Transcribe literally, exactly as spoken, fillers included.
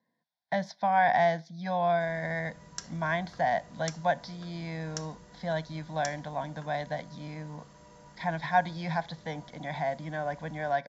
as far as your mindset, like what do you feel like you've learned along the way that you kind of, how do you have to think in your head, you know, like when you're like,